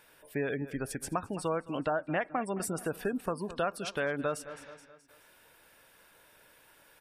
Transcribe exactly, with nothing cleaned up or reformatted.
wir irgendwie das jetzt machen sollten. Und da merkt man so ein bisschen, dass der Film versucht darzustellen, dass